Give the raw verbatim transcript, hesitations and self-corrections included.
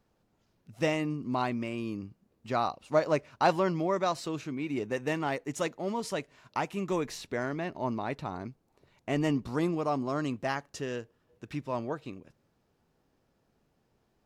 than my main jobs, right? Like I've learned more about social media that then I, it's like almost like I can go experiment on my time and then bring what I'm learning back to the people I'm working with.